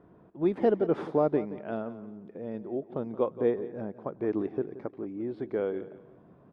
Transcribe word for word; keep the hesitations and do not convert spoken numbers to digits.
We've had a bit of flooding, um, and Auckland got bad, uh, quite badly hit a couple of years ago.